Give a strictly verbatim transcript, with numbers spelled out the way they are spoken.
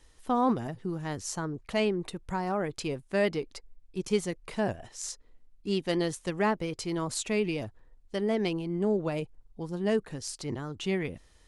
farmer who has some claim to priority of verdict, it is a curse, even as the rabbit in Australia, the lemming in Norway, or the locust in Algeria.